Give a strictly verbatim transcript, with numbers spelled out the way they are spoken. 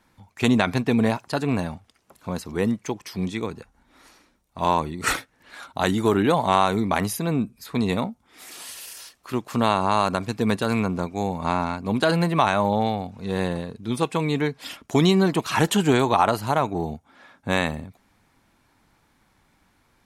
괜히 남편 때문에 짜증나요. 가만있어. 왼쪽 중지가 어디야? 아, 이거, 아, 이거를요? 아, 여기 많이 쓰는 손이에요? 그렇구나. 아, 남편 때문에 짜증난다고. 아, 너무 짜증내지 마요. 예. 눈썹 정리를 본인을 좀 가르쳐 줘요. 그거 알아서 하라고. 예.